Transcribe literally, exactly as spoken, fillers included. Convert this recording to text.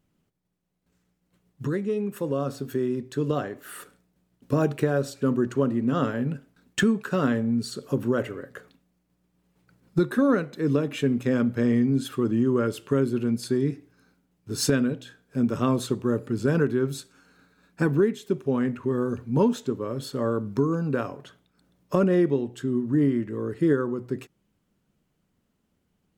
Bringing Philosophy to Life, podcast number twenty-nine, Two Kinds of Rhetoric. The current election campaigns for the U S presidency, the Senate, and the House of Representatives have reached the point where most of us are burned out, unable to read or hear what the